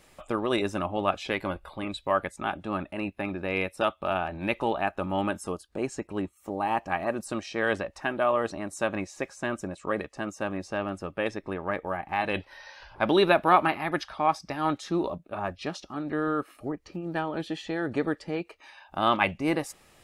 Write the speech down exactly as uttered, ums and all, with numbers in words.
There really isn't a whole lot shaking with CleanSpark. It's not doing anything today. It's up a nickel at the moment, so it's basically flat. I added some shares at ten dollars and seventy-six cents, and it's right at ten seventy-seven, so basically right where I added. I believe that brought my average cost down to uh, just under fourteen dollars a share, give or take. Um, I did